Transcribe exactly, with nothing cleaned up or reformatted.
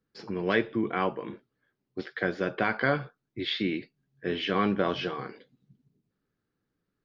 on the Light Blue album, with Kazutaka Ishii as Jean Valjean.